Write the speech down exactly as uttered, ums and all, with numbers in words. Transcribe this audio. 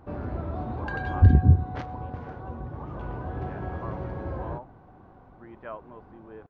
Breeds out mostly with